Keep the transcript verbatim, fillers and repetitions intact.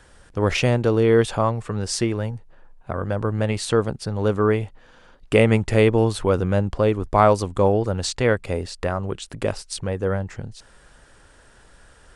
There were chandeliers hung from the ceiling. I remember many servants in livery, gaming tables where the men played with piles of gold, and a staircase down which the guests made their entrance.